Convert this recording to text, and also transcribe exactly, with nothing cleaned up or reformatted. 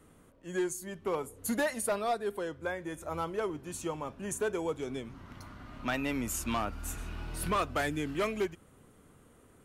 It is sweet us. Today is another day for a blind date, and I'm here with this young man. Please tell the world your name. My name is Smart. Smart by name. Young lady.